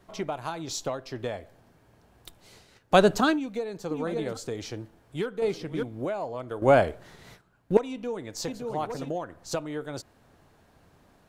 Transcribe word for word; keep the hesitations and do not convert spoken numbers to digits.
To you about how you start your day. By the time you get into the you radio station, your day should be well underway. What are you doing at six o'clock in the morning? Some of you are going to